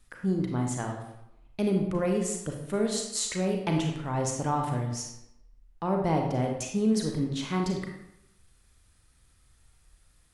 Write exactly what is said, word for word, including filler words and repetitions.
cleaned myself, and embraced the first stray enterprise that offers. Our Baghdad teems with enchanted